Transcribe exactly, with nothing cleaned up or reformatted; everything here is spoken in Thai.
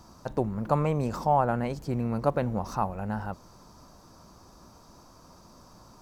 ตะตุ่มมันก็ไม่มีข้อแล้วนะอีกทีนึงมันก็เป็นหัวเข่าแล้วนะครับ